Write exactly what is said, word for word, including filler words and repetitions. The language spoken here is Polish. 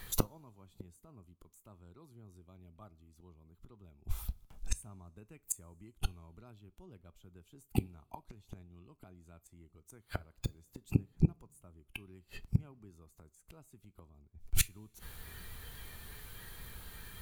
To ono właśnie stanowi podstawę rozwiązywania bardziej złożonych problemów. Sama detekcja obiektu na obrazie polega przede wszystkim na określeniu lokalizacji jego cech charakterystycznych, na podstawie których miałby zostać sklasyfikowany. Wśród